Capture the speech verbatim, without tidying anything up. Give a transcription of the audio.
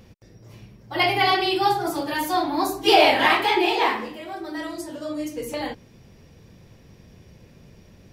Hola, ¿qué tal amigos? Nosotras somos Tierra Canela y queremos mandar un saludo muy especial a